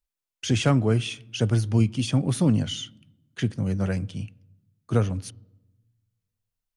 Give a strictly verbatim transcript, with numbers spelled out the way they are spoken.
Przysiągłeś, że bez bójki się usuniesz! krzyknął jednoręki, grożąc.